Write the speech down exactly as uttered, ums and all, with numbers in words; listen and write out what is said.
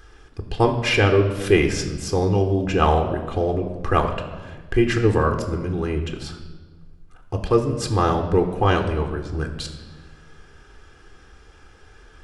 The plump-shadowed face and sullen oval jowl recalled a prelate, patron of arts in the Middle Ages. A pleasant smile broke quietly over his lips.